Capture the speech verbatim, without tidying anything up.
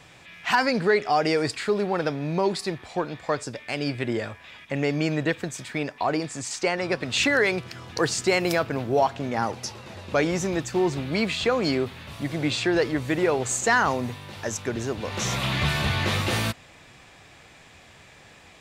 Having great audio is truly one of the most important parts of any video, and may mean the difference between audiences standing up and cheering or standing up and walking out. By using the tools we've shown you, you can be sure that your video will sound as good as it looks.